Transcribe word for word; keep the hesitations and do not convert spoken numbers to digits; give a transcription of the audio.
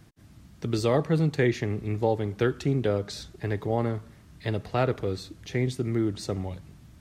The bizarre presentation involving thirteen ducks, an iguana, and a platypus changed the mood somewhat.